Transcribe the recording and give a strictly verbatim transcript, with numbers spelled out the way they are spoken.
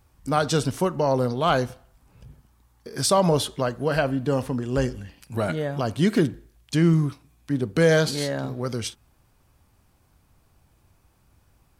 not just in football, in life, it's almost like, what have you done for me lately? Right. Yeah. Like you could do, be the best, yeah. whether it's